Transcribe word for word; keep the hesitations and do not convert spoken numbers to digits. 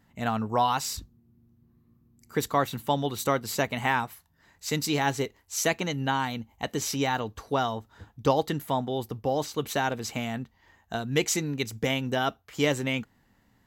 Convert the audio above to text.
and on Ross. Chris Carson fumbled to start the second half. Cincy has it second and nine at the Seattle twelve. Dalton fumbles. The ball slips out of his hand. Uh, Mixon gets banged up. He has an ankle.